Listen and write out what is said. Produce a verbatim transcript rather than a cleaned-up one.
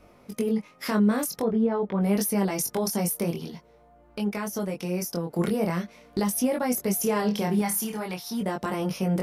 fértil jamás podía oponerse a la esposa estéril. En caso de que esto ocurriera, la sierva especial que había sido elegida para engendrar